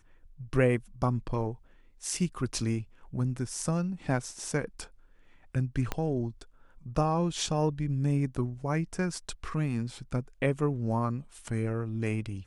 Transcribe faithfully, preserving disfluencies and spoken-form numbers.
brave Bumpo, secretly when the sun has set, and behold, thou shalt be made the whitest prince that ever won fair lady.